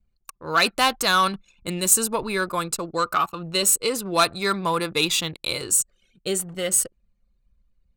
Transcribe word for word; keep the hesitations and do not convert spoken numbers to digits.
Write that down, and this is what we are going to work off of. This is what your motivation is. Is this